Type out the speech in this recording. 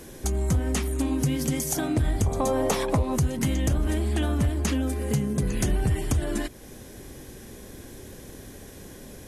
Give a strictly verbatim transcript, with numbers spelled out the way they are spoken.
On vise les sommets, ouais, on veut des lovés, lovés, lovés.